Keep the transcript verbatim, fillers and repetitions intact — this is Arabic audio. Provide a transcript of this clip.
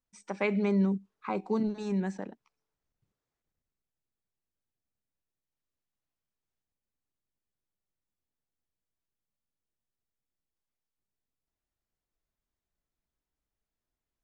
تستفاد منه هيكون مين مثلا؟